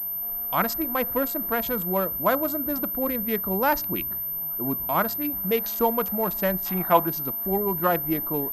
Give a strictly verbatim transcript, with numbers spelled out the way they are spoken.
Honestly, my first impressions were, why wasn't this the podium vehicle last week? It would honestly make so much more sense seeing how this is a four-wheel drive vehicle